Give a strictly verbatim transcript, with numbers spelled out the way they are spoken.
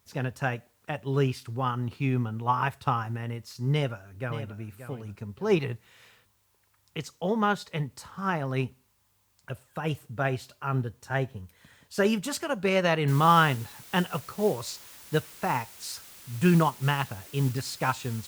it's going to take at least one human lifetime, and it's never going never to be going fully to. completed. It's almost entirely a faith-based undertaking. So you've just got to bear that in mind. And of course, the facts do not matter in discussions